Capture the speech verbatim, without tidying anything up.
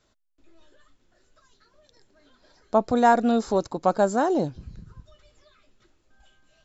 популярную фотку показали